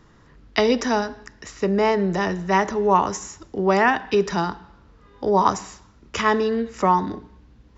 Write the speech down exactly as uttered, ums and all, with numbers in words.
It seemed that was where it was coming from.